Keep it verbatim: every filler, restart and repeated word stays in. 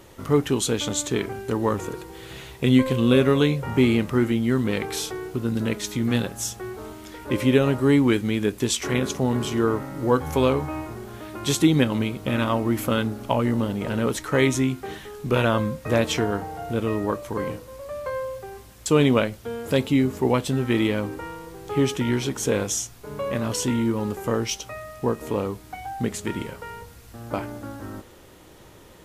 Pro Tool sessions too. They're worth it. And you can literally be improving your mix within the next few minutes. If you don't agree with me that this transforms your workflow, just email me and I'll refund all your money. I know it's crazy, but um, that's your, that it'll work for you. So anyway, thank you for watching the video. Here's to your success, and I'll see you on the first workflow mix video. Bye.